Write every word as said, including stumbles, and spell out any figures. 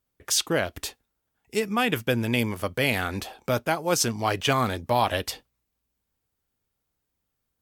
Script. It might have been the name of a band, but that wasn't why John had bought it.